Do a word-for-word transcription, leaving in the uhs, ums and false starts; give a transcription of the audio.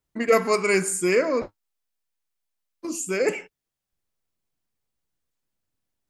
Me apodreceu? Não sei.